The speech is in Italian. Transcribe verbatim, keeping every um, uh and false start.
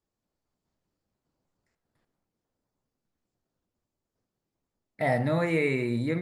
Eh, noi, io